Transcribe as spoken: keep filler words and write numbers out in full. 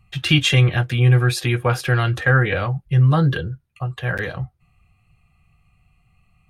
to teaching at the University of Western Ontario in London, Ontario.